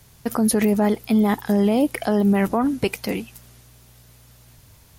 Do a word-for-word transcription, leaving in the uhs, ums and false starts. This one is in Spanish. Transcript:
Con su rival en la League, el Melbourne Victory.